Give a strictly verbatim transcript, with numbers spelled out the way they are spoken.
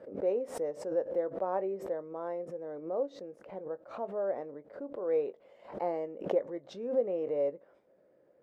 basis so that their bodies, their minds, and their emotions can recover and recuperate and get rejuvenated